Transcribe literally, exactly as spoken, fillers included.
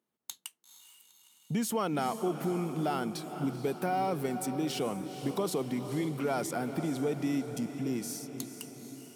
This one na open land with better ventilation because of the green grass and trees wey dey the place.